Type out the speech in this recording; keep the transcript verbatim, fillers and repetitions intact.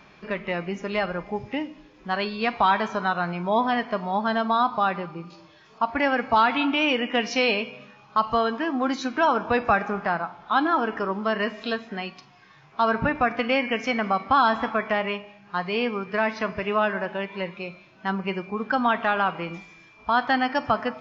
கட்டு அப்படின்னு சொல்லி அவரை கூப்பிட்டு நிறைய பாட சொன்னாராம். நீ மோகனத்தை மோகனமா பாடு அப்படின்னு. அப்படி அவர் பாடிண்டே இருக்கிறச்சே அப்ப வந்து முடிச்சுட்டு அவர் போய் படுத்து விட்டாராம். ஆனா அவருக்கு ரொம்ப ரெஸ்ட்லெஸ் நைட். அவர் போய் படுத்துட்டே இருக்கிறச்சே நம்ம அப்பா ஆசைப்பட்டாரே அதே ருத்ராட்சம் பெரியவாளோட கழுத்துல இருக்கே, நமக்கு இது கொடுக்க மாட்டாளா அப்படின்னு பார்த்தானாக்க பக்கத்து